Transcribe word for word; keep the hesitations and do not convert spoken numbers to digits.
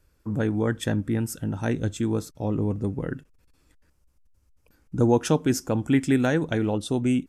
by world champions and high achievers all over the world. The workshop is completely live. I will also be